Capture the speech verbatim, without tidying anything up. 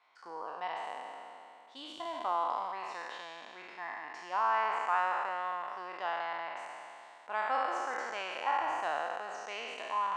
School of Medicine. He's been involved in researching recurrent U T Is, biofilm, fluid dynamics, but our focus for today's episode was based on